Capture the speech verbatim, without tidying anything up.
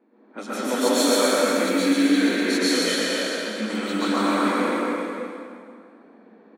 As a philosopher,